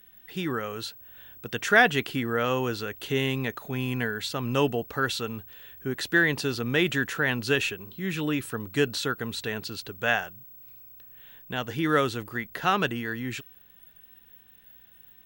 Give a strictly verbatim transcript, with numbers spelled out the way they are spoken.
heroes, but the tragic hero is a king, a queen, or some noble person who experiences a major transition, usually from good circumstances to bad. Now, the heroes of Greek comedy are usually